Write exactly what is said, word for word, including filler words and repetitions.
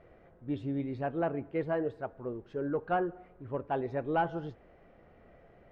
visibilizar la riqueza de nuestra producción local y fortalecer lazos